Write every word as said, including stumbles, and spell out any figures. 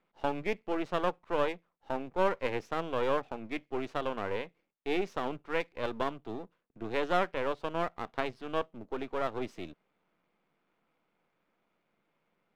সংগীত পৰিচালক ত্ৰয় শংকৰ এহছান লয়ৰ সংগীত পৰিচালনাৰে এই সাউণ্ড ট্ৰেক এলবামটো দুহেজাৰ তেৰ চনৰ আঠাইশ জুনত মুকলি কৰা হৈছিল।